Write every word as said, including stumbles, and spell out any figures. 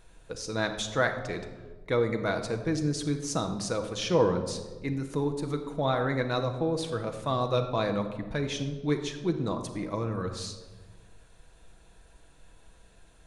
Thus an abstracted, going about her business with some self-assurance, in the thought of acquiring another horse for her father by an occupation which would not be onerous.